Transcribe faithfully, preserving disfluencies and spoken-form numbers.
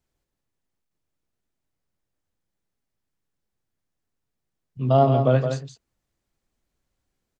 Va, me parece.